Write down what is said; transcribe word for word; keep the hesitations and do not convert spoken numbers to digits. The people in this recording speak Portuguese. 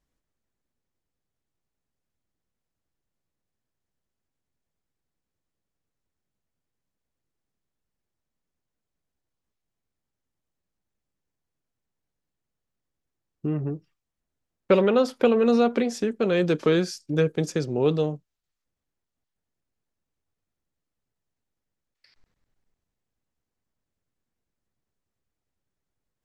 Uhum. Pelo menos, pelo menos a princípio, né? E depois, de repente, vocês mudam.